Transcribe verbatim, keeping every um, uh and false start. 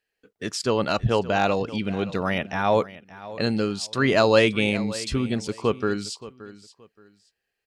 it's still an uphill battle, even with Durant out. And in those three L A games, two against the Clippers,